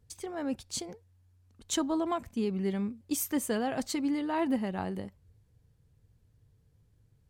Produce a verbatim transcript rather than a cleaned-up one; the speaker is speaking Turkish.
değiştirmemek için çabalamak diyebilirim. İsteseler açabilirlerdi herhalde.